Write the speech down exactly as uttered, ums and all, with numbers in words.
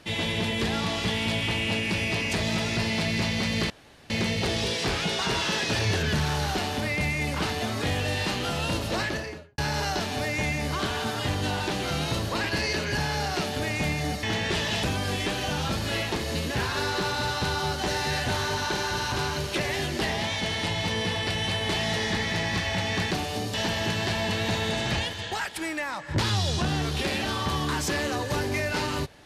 Now, oh, work it on. I said, oh, work it on.